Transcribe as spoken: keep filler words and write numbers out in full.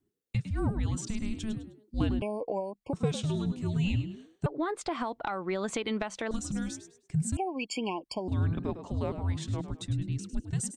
If you're a real estate agent, lender, or professional in Killeen that wants to help our real estate investor listeners, consider reaching out to learn about collaboration opportunities with this